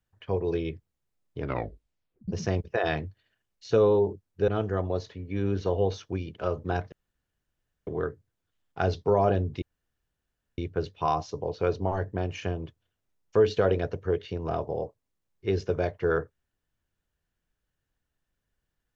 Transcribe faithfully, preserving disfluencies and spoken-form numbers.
totally, you know, the same thing. So the conundrum was to use a whole suite of methods that were as broad and deep, deep as possible. So as Mark mentioned, first starting at the protein level, is the vector